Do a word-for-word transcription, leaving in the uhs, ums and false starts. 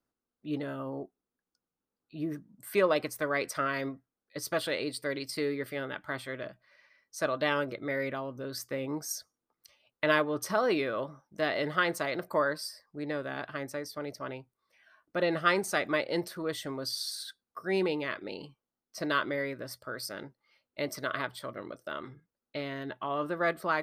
you know, you feel like it's the right time, especially at age thirty-two, you're feeling that pressure to settle down, get married, all of those things. And I will tell you that in hindsight, and of course, we know that hindsight is twenty twenty, but in hindsight, my intuition was screaming at me to not marry this person and to not have children with them. And all of the red flags